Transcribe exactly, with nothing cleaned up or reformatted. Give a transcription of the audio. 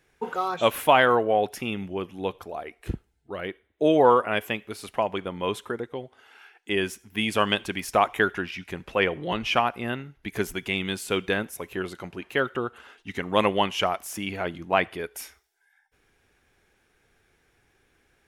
oh, gosh. a firewall team would look like, right? Or, and I think this is probably the most critical, is these are meant to be stock characters you can play a one-shot in because the game is so dense. Like, here's a complete character. You can run a one-shot, see how you like it.